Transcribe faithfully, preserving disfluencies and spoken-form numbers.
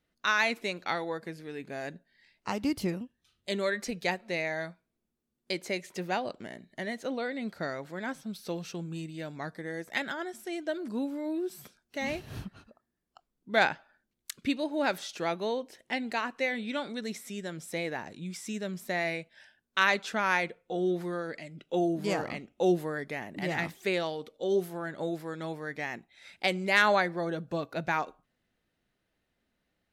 I think our work is really good. I do too. In order to get there, it takes development and it's a learning curve. We're not some social media marketers. And honestly, them gurus, okay? Bruh, people who have struggled and got there, you don't really see them say that. You see them say, I tried over and over yeah. and over again. And yeah. I failed over and over and over again. And now I wrote a book about